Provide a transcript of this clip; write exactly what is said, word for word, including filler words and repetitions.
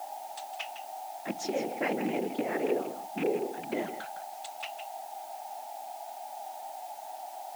acel anyira ki aryo obedo adek.